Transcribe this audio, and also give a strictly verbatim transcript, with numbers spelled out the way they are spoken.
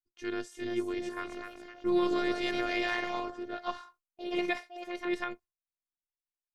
觉得习以为常了。如果说你今天没有 A I 的话，我觉得啊，应该非常